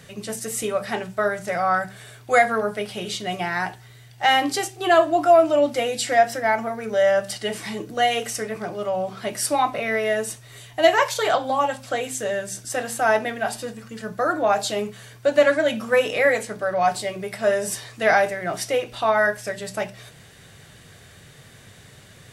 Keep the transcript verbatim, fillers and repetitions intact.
just to see what kind of birds there are wherever we're vacationing at. And just, you know, we'll go on little day trips around where we live to different lakes or different little, like, swamp areas. And there's actually a lot of places set aside, maybe not specifically for bird watching, but that are really great areas for bird watching because they're either, you know, state parks or just, like,